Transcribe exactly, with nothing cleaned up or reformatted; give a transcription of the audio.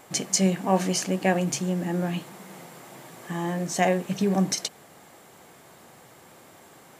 it to obviously go into your memory. And so if you wanted to